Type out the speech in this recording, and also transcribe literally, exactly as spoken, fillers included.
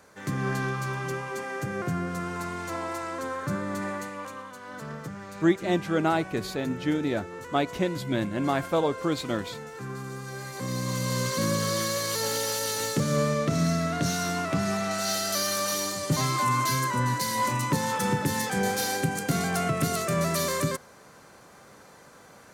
Greet Andronicus and Junia, my kinsmen and my fellow prisoners.